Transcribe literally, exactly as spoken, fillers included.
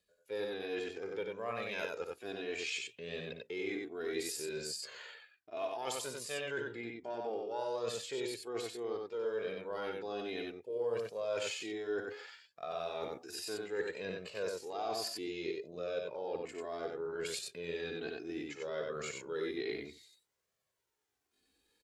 finished, I've been running at the finish in eight races. Uh, Austin Cindric beat Bubba Wallace, Chase Briscoe in third, and Ryan Blaney in fourth last year. Uh, Cindric and Keselowski led all drivers in the drivers' rating.